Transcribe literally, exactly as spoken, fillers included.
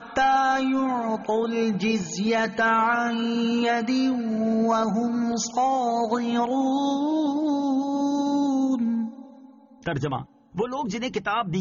حتى يعطوا الجزية عن يد وهم صاغرون। तर्जमा, वो लोग जिन्हें किताब दी